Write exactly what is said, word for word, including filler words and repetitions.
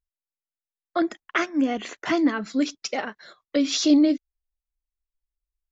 Ond angerdd pennaf Lydia oedd llenyddiaeth.